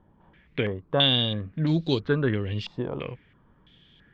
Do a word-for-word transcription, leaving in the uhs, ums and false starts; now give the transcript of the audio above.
对，但如果真的有人写了，